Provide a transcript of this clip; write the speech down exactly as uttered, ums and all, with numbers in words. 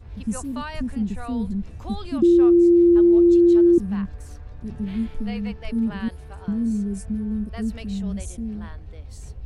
Keep your fire controlled, call your shots, and watch each other's backs. They think they planned for us. Let's make sure they didn't plan this.